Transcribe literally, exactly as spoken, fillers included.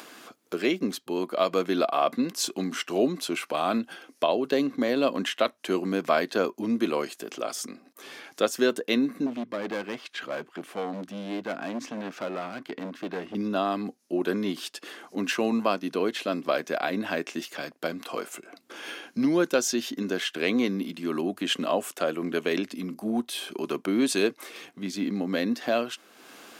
Regensburg aber will abends, um Strom zu sparen, Baudenkmäler und Stadttürme weiter unbeleuchtet lassen. Das wird enden wie bei der Rechtschreibreform, die jeder einzelne Verlag entweder hinnahm oder nicht. Und schon war die deutschlandweite Einheitlichkeit beim Teufel. Nur, dass sich in der strengen ideologischen Aufteilung der Welt in gut oder böse, wie sie im Moment herrscht,